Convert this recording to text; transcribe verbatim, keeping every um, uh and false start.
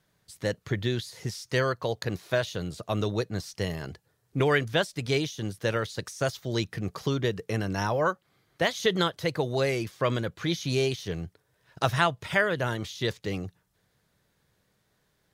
that produce hysterical confessions on the witness stand, nor investigations that are successfully concluded in an hour, that should not take away from an appreciation of how paradigm shifting